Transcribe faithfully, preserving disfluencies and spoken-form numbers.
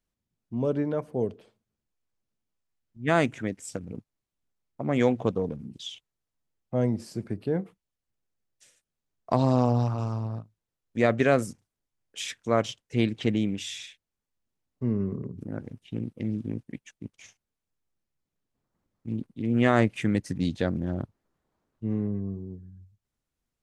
Marineford. Dünya hükümeti sanırım. Ama Yonko da olabilir. Hangisi peki? Aa, ya biraz şıklar tehlikeliymiş. Hmm. Yani kim en büyük üç güç? Dünya hükümeti diyeceğim ya. Hmm.